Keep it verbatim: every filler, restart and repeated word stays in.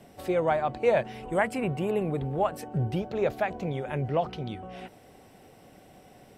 fear right up here. You're actually dealing with what's deeply affecting you and blocking you.